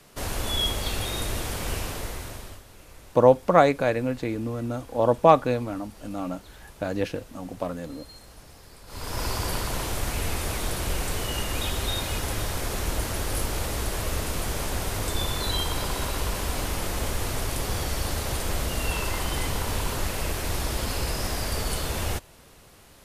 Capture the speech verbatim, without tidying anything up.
പ്രോപ്പറായി കാര്യങ്ങൾ ചെയ്യുന്നുവെന്ന് ഉറപ്പാക്കുകയും വേണം എന്നാണ് രാജേഷ് നമുക്ക് പറഞ്ഞിരുന്നത്.